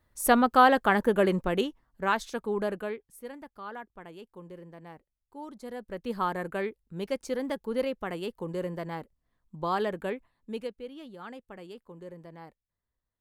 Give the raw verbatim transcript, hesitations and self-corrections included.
சமகால கணக்குகளின்படி, ராஷ்டிரகூடர்கள் சிறந்த காலாட்படையைக் கொண்டிருந்தனர், கூர்ஜர பிரதிஹாரர்கள் மிகச்சிறந்த குதிரைப்படையைக் கொண்டிருந்தனர், பாலர்கள் மிகப்பெரிய யானைப்படையைக் கொண்டிருந்தனர்.